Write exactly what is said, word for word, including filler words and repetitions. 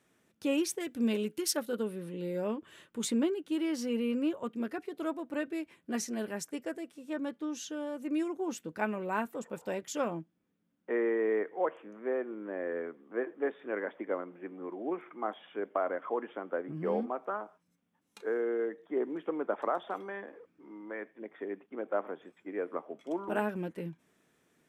Και είστε επιμελητής σε αυτό το βιβλίο, που σημαίνει, κύριε Ζιρίνη, ότι με κάποιο τρόπο πρέπει να συνεργαστήκατε και με τους δημιουργούς του. Κάνω λάθος, πέφτω έξω? Ε, όχι, δεν, δεν, δεν συνεργαστήκαμε με τους δημιουργούς, μας παρεχώρησαν τα δικαιώματα mm. ε, και εμείς το μεταφράσαμε με την εξαιρετική μετάφραση της κυρίας Βλαχοπούλου. Πράγματι.